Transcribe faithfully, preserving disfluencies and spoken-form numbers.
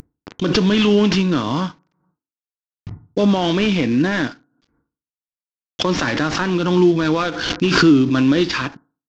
มันจะไม่รู้จริงเหรอว่ามองไม่เห็นน่ะคนสายตาสั้นก็ต้องรู้ไหมว่านี่คือมันไม่ชัด